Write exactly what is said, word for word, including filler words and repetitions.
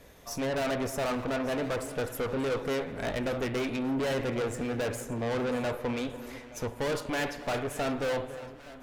స్నేహ నాకు ఇస్తారనుకున్నాను కానీ but that's totally okay. End of the day India అయితే గెలిచింది, that's more than enough for me. So first match పాకిస్తాన్తో